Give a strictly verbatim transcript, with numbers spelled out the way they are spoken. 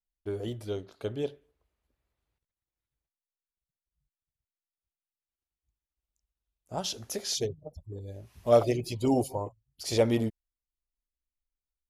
Le Eid al-Kabir. Ah, je- tu sais que je sais pas. mais- Ouais, vérifie de ouf, hein. Parce que j'ai jamais lu.